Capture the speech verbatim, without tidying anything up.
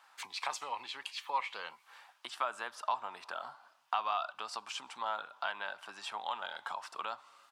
Ich kann es mir auch nicht wirklich vorstellen. Ich war selbst auch noch nicht da. Aber du hast doch bestimmt schon mal eine Versicherung online gekauft, oder?